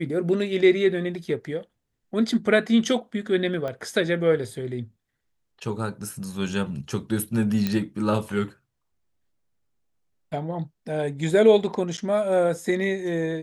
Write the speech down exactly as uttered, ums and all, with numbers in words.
biliyor. Bunu ileriye dönelik yapıyor. Onun için pratiğin çok büyük önemi var. Kısaca böyle söyleyeyim. Çok haklısınız hocam. Çok da üstüne diyecek bir laf yok. Tamam. Ee, güzel oldu konuşma. Ee, seni